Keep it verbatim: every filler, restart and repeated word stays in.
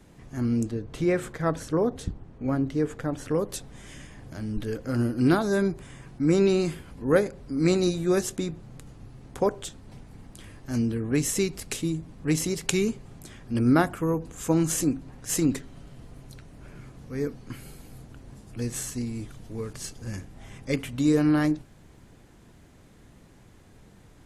and the T F card slot, one T F card slot, and uh, another mini mini U S B port, and the receipt key, receipt key, and the microphone sync. sync. Well, let's see what's uh, H D M I